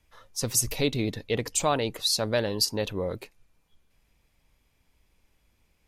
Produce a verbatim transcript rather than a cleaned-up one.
sophisticated electronic surveillance network